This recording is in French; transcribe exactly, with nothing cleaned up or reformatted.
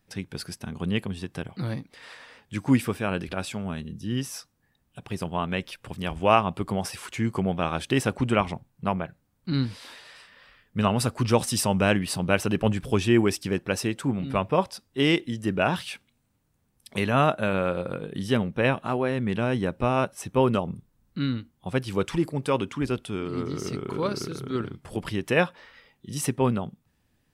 parce que c'était un grenier, comme je disais tout à l'heure. Ouais. Du coup, il faut faire la déclaration à Enedis. Après, ils envoient un mec pour venir voir un peu comment c'est foutu, comment on va le racheter. Ça coûte de l'argent, normal. Mm. Mais normalement, ça coûte genre six cents balles, huit cents balles. Ça dépend du projet, où est-ce qu'il va être placé et tout. Bon, mm. peu importe. Et il débarque. Et là, euh, il dit à mon père, ah ouais, mais là, il y a pas, c'est pas aux normes. Mm. En fait, il voit tous les compteurs de tous les autres euh, il dit, c'est quoi, ce euh, propriétaires. Il dit, c'est pas aux normes.